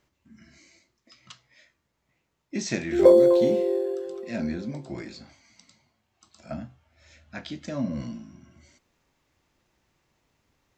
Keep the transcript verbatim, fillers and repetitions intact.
E se ele joga aqui, é a mesma coisa. Tá? Aqui tem um...